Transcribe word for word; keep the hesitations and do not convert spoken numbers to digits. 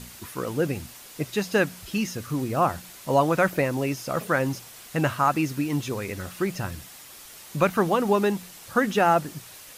for a living. It's just a piece of who we are, along with our families, our friends, and the hobbies we enjoy in our free time. But for one woman, her job